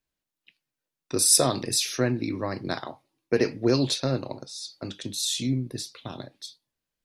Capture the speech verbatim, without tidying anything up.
The sun is friendly right now, but it will turn on us and consume this planet.